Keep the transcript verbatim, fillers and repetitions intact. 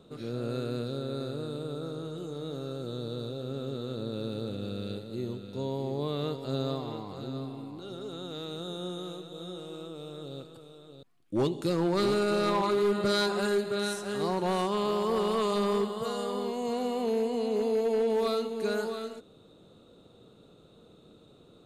رائق وأعنابا وكواعب أترابا